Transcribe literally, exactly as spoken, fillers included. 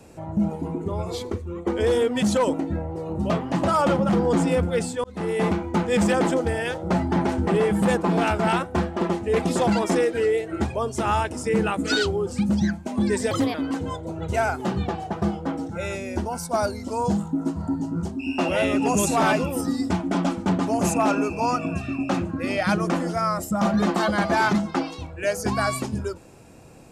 Et Micho, bon, nous avons aussi l'impression des deuxième journée, des fêtes rares, et qui sont pensées des bonnes ça, qui c'est la fête des roses. Deuxième journée. Yeah. Et bonsoir Rigo. Ouais, bonsoir Haïti. Bonsoir le monde. Et à l'occurrence, le Canada, les États-Unis, le